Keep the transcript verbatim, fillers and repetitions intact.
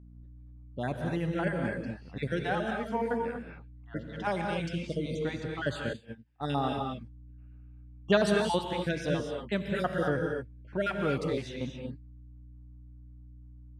Bad for the environment. Have you heard that one before? We're talking nineteen thirties Great Depression. Um, dust bowls because of improper crop rotation